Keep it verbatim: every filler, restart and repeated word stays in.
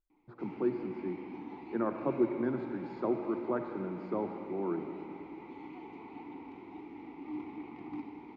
complacency in our public ministry, self-reflection and self-glory.